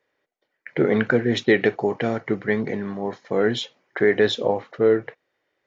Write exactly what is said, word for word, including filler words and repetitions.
To encourage the Dakota to bring in more furs, traders offered